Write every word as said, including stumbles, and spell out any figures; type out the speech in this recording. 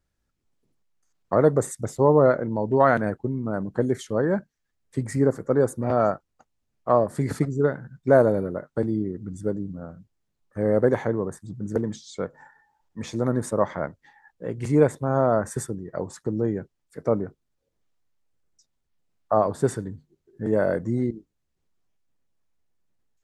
هقول لك، بس بس هو الموضوع يعني هيكون مكلف شويه. في جزيره في ايطاليا اسمها، اه في في جزيره، لا لا لا لا لا، بالي بالنسبه لي ما، هي بالي حلوه بس بالنسبه لي مش مش اللي انا نفسي اروحها يعني. جزيره اسمها سيسيلي او صقليه في ايطاليا. اه او سيسيلي، هي دي.